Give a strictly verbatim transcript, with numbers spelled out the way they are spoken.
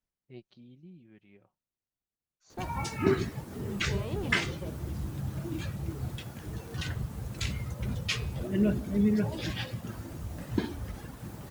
Equilibrio. Increíble.